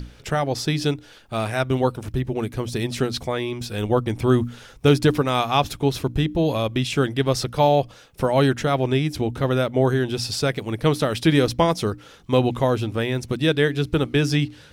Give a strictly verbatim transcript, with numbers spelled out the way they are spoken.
travel season. Uh, have been working for people when it comes to insurance claims and working through those different uh, obstacles for people. Uh, be sure and give us a call for all your travel needs. We'll cover that more here in just a second when it comes to our studio sponsor, Mobile Cars and Vans. But, yeah, Derek, just been a busy